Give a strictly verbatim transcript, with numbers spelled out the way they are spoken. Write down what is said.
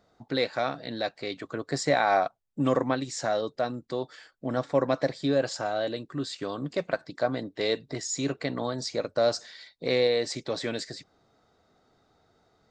compleja en la que yo creo que se ha normalizado tanto una forma tergiversada de la inclusión que prácticamente decir que no en ciertas eh, situaciones que sí